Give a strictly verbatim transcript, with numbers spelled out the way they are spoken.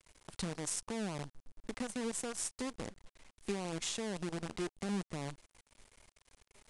total scorn, because he was so stupid, feeling sure he wouldn't do anything.